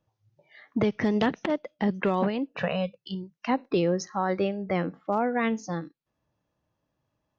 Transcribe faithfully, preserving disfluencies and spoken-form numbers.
They conducted a growing trade in captives, holding them for ransom.